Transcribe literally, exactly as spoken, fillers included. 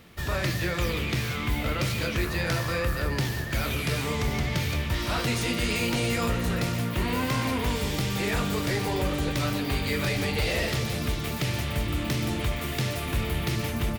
Пойдешь, расскажите об этом каждому. А ты сиди и не ерзай, м-м-м, и отпухай морды, подмигивай мне.